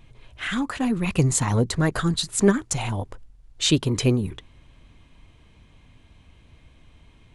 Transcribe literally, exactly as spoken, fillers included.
How could I reconcile it to my conscience not to help? She continued.